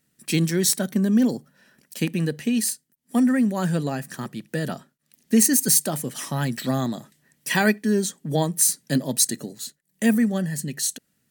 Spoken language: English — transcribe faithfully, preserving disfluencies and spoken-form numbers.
Ginger is stuck in the middle, keeping the peace, wondering why her life can't be better. This is the stuff of high drama. Characters, wants, and obstacles. Everyone has an external